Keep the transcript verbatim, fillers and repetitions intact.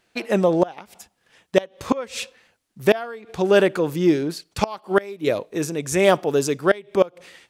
right and the left that push very political views. Talk radio is an example. There's a great book